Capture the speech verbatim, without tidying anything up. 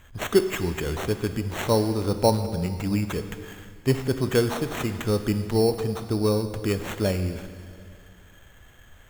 The scriptural Joseph had been sold as a bondman into Egypt. This little Joseph seemed to have been brought into the world to be a slave.